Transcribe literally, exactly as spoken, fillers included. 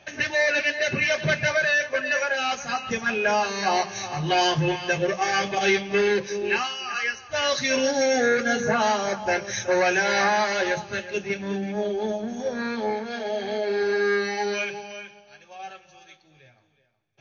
പോലും എന്റെ പ്രിയപ്പെട്ടവരെ കൊണ്ടുവരാൻ സാധ്യമല്ല. അല്ലാഹുവിന്റെ ഖുർആൻ പറയുന്നു, ലാ യസ്തഖിറൂന സാതൻ വലാ യസ്തഖ്ദിമൂൻ.